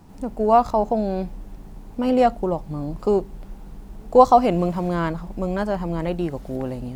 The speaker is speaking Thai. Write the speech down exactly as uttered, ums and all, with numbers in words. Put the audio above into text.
แต่กูว่าเขาคงไม่เรียกกูหรอกมึงคือกูว่าเขาเห็นมึงทำงานมึงน่าจะทำงานได้ดีกว่ากูอะไรเงี้ย